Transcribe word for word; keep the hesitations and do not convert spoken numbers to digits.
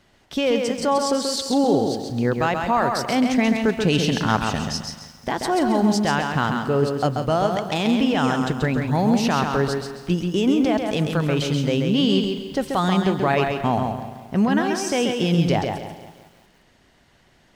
Kids, it's also schools, nearby parks, and transportation options. That's why Homes dot com goes above and beyond to bring home shoppers the in-depth information they need to find the right home. And when I say in-depth,